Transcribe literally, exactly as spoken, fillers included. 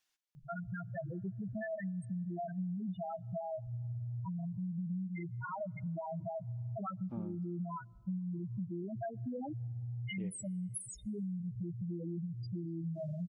that was preparing some new job that um, we needed out of N Y that a lot of people do not need to do with I P M. And yes. since we need to be able to uh,